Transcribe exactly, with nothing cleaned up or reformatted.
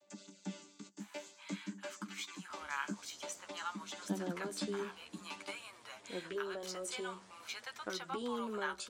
V Krušných horách určitě jste měla možnost setkat se právě i někde jinde, ale přeci jenom můžete to třeba porovnat